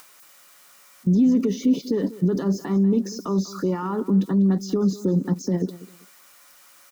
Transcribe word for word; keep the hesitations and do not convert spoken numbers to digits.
Diese Geschichte wird als ein Mix aus Real- und Animationsfilm erzählt.